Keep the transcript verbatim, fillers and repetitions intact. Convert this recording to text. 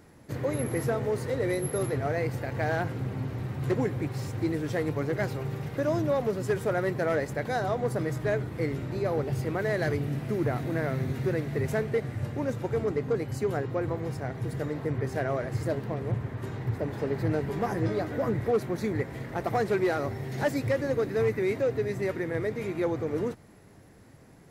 Hoy empezamos el evento de la hora destacada de Bullpix, tiene su shiny por si acaso. Pero hoy no vamos a hacer solamente a la hora destacada, vamos a mezclar el día o la semana de la aventura, una aventura interesante, unos Pokémon de colección al cual vamos a justamente empezar ahora. ¿Sí sabes, Juan, no? Estamos coleccionando, madre mía, Juan, ¿cómo es posible? Hasta Juan se ha olvidado. Así que antes de continuar este video, te voy a enseñar primeramente que quiero botar me gusta.